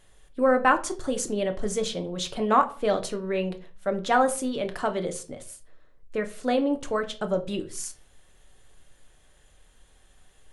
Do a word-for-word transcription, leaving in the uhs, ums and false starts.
You are about to place me in a position which cannot fail to wring from jealousy and covetousness their flaming torch of abuse.